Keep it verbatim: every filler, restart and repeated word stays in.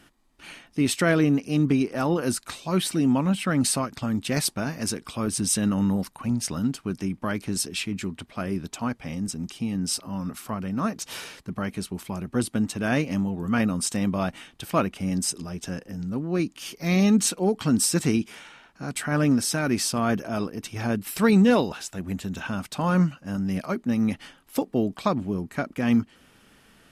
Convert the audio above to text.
The Australian N B L is closely monitoring Cyclone Jasper as it closes in on North Queensland, with the Breakers scheduled to play the Taipans and Cairns on Friday night. The Breakers will fly to Brisbane today and will remain on standby to fly to Cairns later in the week. And Auckland City are trailing the Saudi side Al Ittihad three nil as they went into half-time in their opening Football Club World Cup game